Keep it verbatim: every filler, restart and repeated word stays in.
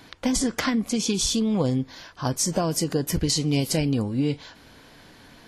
但是看这些新闻，好知道这个，特别是在纽约，